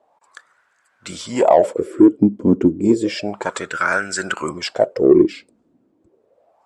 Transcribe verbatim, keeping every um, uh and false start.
Die hier aufgeführten portugiesischen Kathedralen sind römisch-katholisch.